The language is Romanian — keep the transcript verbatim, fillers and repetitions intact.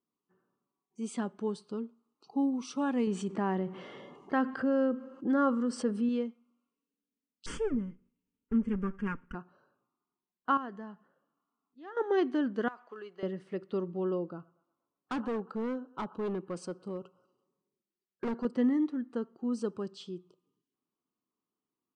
zise apostol cu o ușoară ezitare. Dacă n-a vrut să vie... Cine? Întrebă Clapca. A, da, ia mai dă-l dracului de reflector Bologa, adăugă apoi nepăsător. Locotenentul tăcu zăpăcit.